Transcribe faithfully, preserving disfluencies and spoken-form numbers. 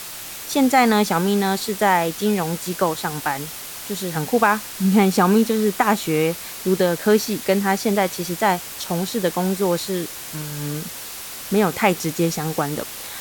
现在呢，小咪呢是在金融机构上班，就是很酷吧？你看小咪就是大学读的科系，跟他现在其实在从事的工作是嗯没有太直接相关的。